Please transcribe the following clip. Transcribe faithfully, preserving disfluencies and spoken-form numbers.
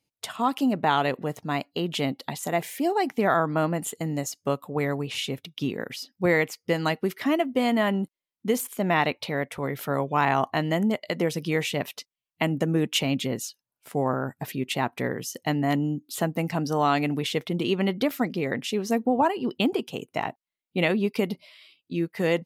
talking about it with my agent, I said, I feel like there are moments in this book where we shift gears, where it's been like we've kind of been on this thematic territory for a while, and then th- there's a gear shift and the mood changes for a few chapters, and then something comes along and we shift into even a different gear. And she was like, well, why don't you indicate that? You know, you could, you could